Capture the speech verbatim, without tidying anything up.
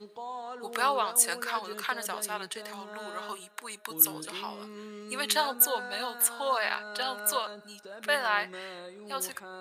我不要往前看，我就看着脚下的这条路，然后一步一步走就好了，因为这样做没有错呀，这样做你未来要去